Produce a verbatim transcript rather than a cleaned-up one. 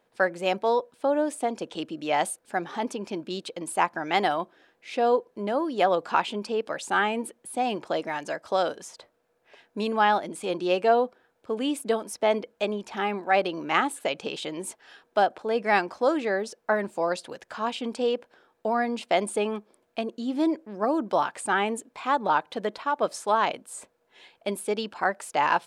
For example, photos sent to K P B S from Huntington Beach and Sacramento show no yellow caution tape or signs saying playgrounds are closed. Meanwhile, in San Diego, police don't spend any time writing mask citations, but playground closures are enforced with caution tape, orange fencing, and even roadblock signs padlocked to the top of slides. And city park staff